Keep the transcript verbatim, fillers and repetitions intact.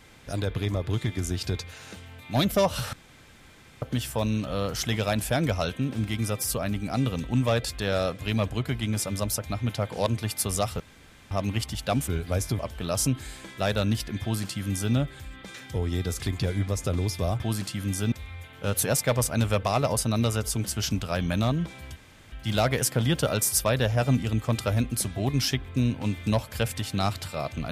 an der Bremer Brücke gesichtet. Moinzach hat mich von äh, Schlägereien ferngehalten, im Gegensatz zu einigen anderen. Unweit der Bremer Brücke ging es am Samstagnachmittag ordentlich zur Sache. Haben richtig Dampf, weißt du, abgelassen. Leider nicht im positiven Sinne. Oh je, das klingt ja übel, was da los war. Positiven Sinn. Äh, zuerst gab es eine verbale Auseinandersetzung zwischen drei Männern. Die Lage eskalierte, als zwei der Herren ihren Kontrahenten zu Boden schickten und noch kräftig nachtraten.